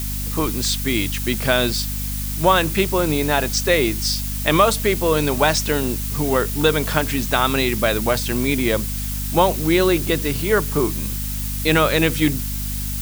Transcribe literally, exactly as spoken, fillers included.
Putin's speech because, one, people in the United States and most people in the Western who are, live in countries dominated by the Western media won't really get to hear Putin. You know, and if you